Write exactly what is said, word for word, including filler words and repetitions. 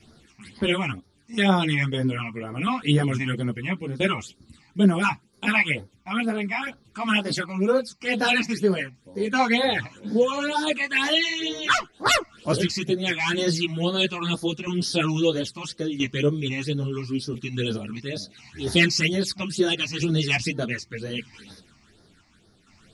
Però bueno, ja anirem veient durant el programa, no? I ja mos direu que no penyeu, puteteros. Bueno, va, ara què? Abans d'arrencar, com ha anat això con gruts? Què tal este estiuet? Tito, què? Hola, què tal? Hosti, si tenia ganes i mono de tornar a fotre un saludo d'estos que el llepero em mirés en los ulls sortint de les òrbites i fent senyes com si la cassés un exèrcit de vespes, eh?